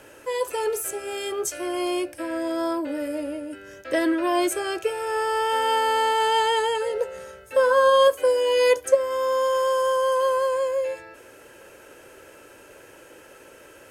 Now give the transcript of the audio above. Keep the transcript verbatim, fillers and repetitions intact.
Let them sin take away, then rise again the third day.